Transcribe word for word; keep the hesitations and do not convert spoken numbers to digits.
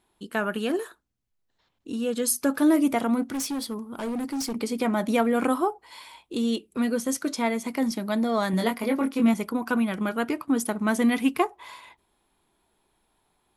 y Gabriela. Y ellos tocan la guitarra muy precioso. Hay una canción que se llama Diablo Rojo y me gusta escuchar esa canción cuando ando en la calle porque me hace como caminar más rápido, como estar más enérgica.